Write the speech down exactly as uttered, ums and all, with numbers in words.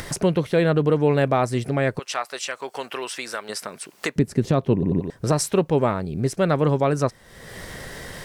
Aspoň to chtěli na dobrovolné bázi, že to mají jako částečně jako kontrolu svých zaměstnanců. Typicky třeba to zastropování. My jsme navrhovali za